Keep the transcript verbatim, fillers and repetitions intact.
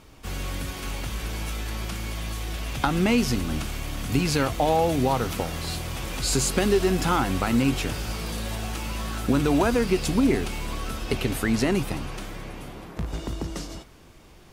Amazingly, these are all waterfalls, suspended in time by nature. When the weather gets weird, it can freeze anything.